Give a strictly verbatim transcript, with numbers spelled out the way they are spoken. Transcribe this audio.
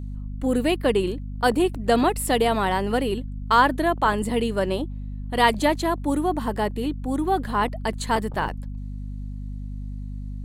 पूर्वेकडील अधिक दमट सड्या माळांवरील आर्द्र पानझडी वने राज्याच्या पूर्व भागातील पूर्व घाट आच्छादतात.